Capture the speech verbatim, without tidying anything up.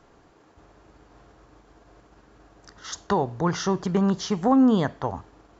что больше у тебя ничего нету